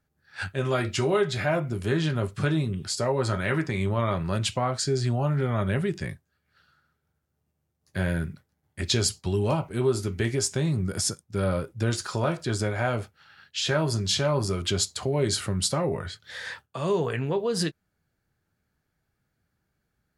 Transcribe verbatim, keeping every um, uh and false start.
And like George had the vision of putting Star Wars on everything. He wanted it on lunchboxes. He wanted it on everything. And it just blew up. It was the biggest thing. The, the there's collectors that have shelves and shelves of just toys from Star Wars. Oh, and what was it?